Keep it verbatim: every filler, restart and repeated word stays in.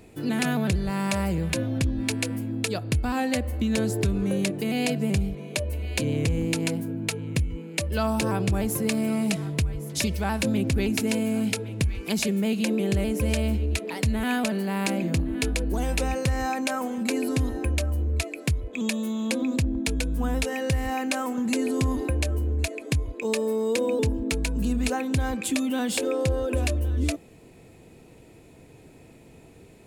Now I lie, yo. Your palette belongs to me, baby. Yeah. Lord, I'm crazy. She driving me crazy, and she making me lazy. And now I lie, yo. Muévele ana un guizu. Mm. Muévele ana un guizu. Oh, give it a nut to the shoulder.